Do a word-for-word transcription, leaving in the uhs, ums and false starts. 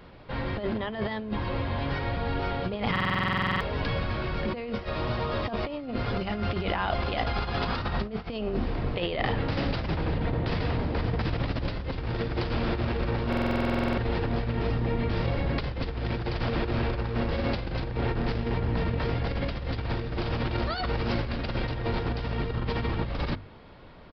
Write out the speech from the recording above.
but none of them made it. There's something we haven't figured out yet. Missing Beta.